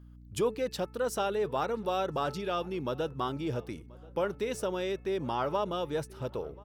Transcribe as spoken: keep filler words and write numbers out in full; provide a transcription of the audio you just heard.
જો કે છત્રસાલે વારંવાર બાજી રાવની મદદ માંગી હતી, પણ તે સમયે તે માળવામાં વ્યસ્ત હતો.